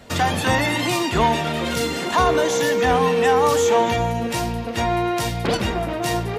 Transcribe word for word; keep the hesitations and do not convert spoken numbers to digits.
战最英勇，他们是渺渺熊。